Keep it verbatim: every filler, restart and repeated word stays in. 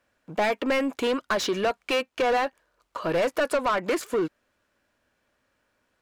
Batman theme आशिल्लो cake केल्यार खरेंच ताचो वाडदीस फुल